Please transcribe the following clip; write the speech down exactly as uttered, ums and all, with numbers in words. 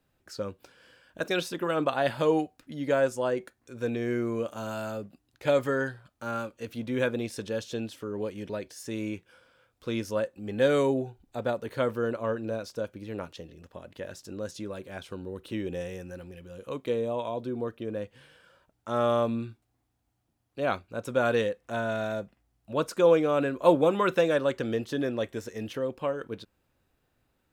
So that's going to stick around, but I hope you guys like the new uh, cover. Uh, if you do have any suggestions for what you'd like to see, please let me know about the cover and art and that stuff, because you're not changing the podcast unless you like ask for more Q and A, and then I'm going to be like, okay, I'll, I'll do more Q and A. Um, yeah, that's about it. Uh, what's going on in, oh, one more thing I'd like to mention in like this intro part, which